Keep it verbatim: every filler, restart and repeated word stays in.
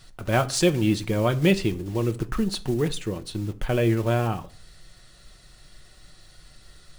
About seven years ago I met him in one of the principal restaurants in the Palais Royal.